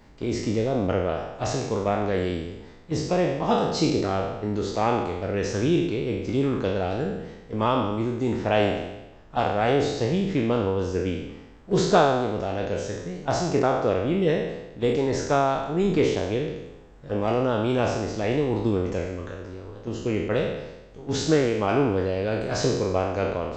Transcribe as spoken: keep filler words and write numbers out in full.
कि इसकी जगह मरगा, असल कुर्बान का यही है। इस पर एक बहुत अच्छी किताब हिंदुस्तान के बर्रे सगीर के एक जलीलुल क़द्र आलिम इमाम हमीदुद्दीन फ़राई अर्राय सही फ़ी मन हुव ज़बी, उसका ये मुताला कर सकते हैं। असल किताब तो अरबी में है, लेकिन इसका उन्हीं के शागिर्द मौलाना अमीन आसिम इस्लाही ने उर्दू में भी तर्जुमा कर दिया हुआ है, तो उसको ये पढ़े तो उसमें ये मालूम हो जाएगा कि असल कुर्बान का कौन